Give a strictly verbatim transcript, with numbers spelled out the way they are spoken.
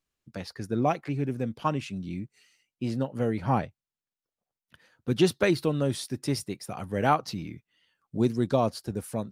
best, because the likelihood of them punishing you is not very high. But just based on those statistics that I've read out to you with regards to the front